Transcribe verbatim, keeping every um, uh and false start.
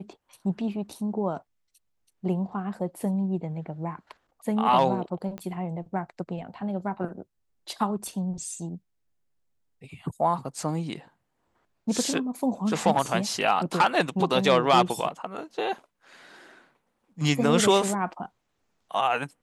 你必须听过玲花和曾毅的那个 rap， 曾毅的 rap 跟其他人的 rap 都不一样，他那个 rap 超清晰。玲花和曾毅，你不知道吗？凤凰是凤凰传奇啊，他那不能叫 rap 吧？他那这，你能说 rap 啊？